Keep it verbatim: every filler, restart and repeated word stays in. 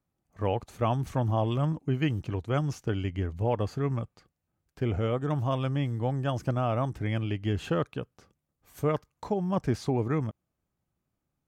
Rakt fram från hallen och i vinkel åt vänster ligger vardagsrummet. Till höger om hallen med ingång ganska nära entrén ligger köket. För att komma till sovrummet